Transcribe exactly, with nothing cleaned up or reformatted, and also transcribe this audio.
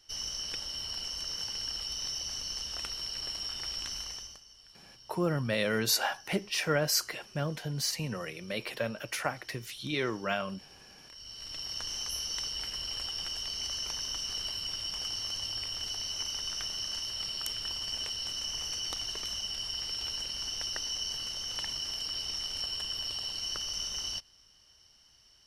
Courmayeur's picturesque mountain scenery make it an attractive year-round.